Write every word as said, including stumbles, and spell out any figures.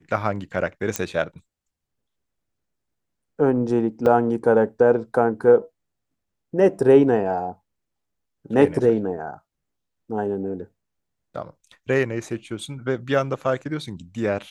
hangi karakteri seçerdin? Öncelikle hangi karakter kanka? Net Reyna ya. Net Reyna'yı. Reyna ya. Aynen öyle. Tamam. Reyna'yı seçiyorsun ve bir anda fark ediyorsun ki diğer